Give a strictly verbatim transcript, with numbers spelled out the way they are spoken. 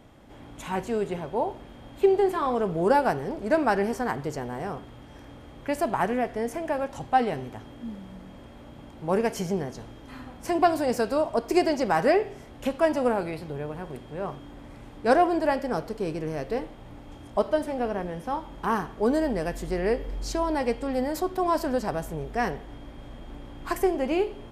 좌지우지하고 힘든 상황으로 몰아가는 이런 말을 해서는 안 되잖아요. 그래서 말을 할 때는 생각을 더 빨리 합니다. 머리가 지진나죠. 생방송에서도 어떻게든지 말을 객관적으로 하기 위해서 노력을 하고 있고요. 여러분들한테는 어떻게 얘기를 해야 돼? 어떤 생각을 하면서 아, 오늘은 내가 주제를 시원하게 뚫리는 소통 화술로 잡았으니까 학생들이